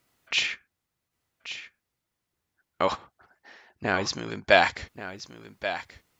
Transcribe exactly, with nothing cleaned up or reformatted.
Oh, now he's moving back. Now he's moving back.